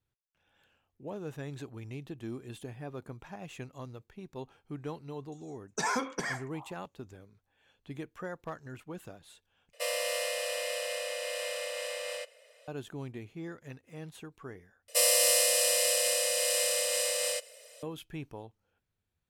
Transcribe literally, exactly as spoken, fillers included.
One of the things that we need to do is to have a compassion on the people who don't know the Lord and to reach out to them, to get prayer partners with us. God is going to hear and answer prayer. Those people